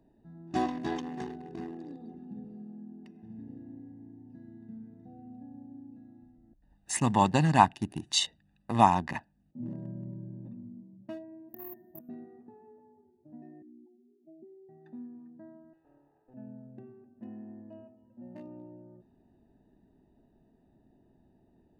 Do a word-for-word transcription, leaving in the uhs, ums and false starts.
Slobodan Rakitić, Vaga.